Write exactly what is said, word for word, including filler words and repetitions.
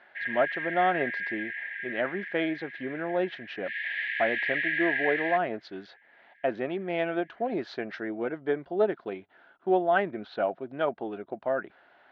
as much of a nonentity in every phase of human relationship by attempting to avoid alliances as any man of the twentieth century would have been politically who aligned himself with no political party.